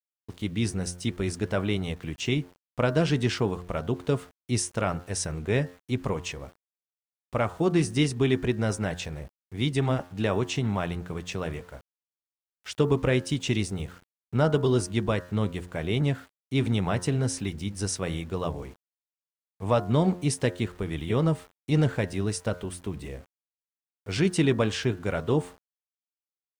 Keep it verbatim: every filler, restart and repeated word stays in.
бизнес типа изготовления ключей, продажи дешевых продуктов из стран эс эн гэ и прочего. Проходы здесь были предназначены, видимо, для очень маленького человека. Чтобы пройти через них, надо было сгибать ноги в коленях и внимательно следить за своей головой. В одном из таких павильонов и находилась тату-студия. Жители больших городов